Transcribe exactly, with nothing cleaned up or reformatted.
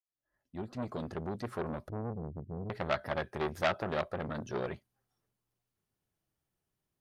Gli ultimi contributi furono privi del vigore che aveva caratterizzato le opere maggiori.